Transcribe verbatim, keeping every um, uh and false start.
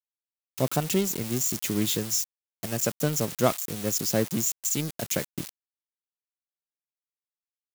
For countries in these situations, an acceptance of drugs in their societies seemed attractive.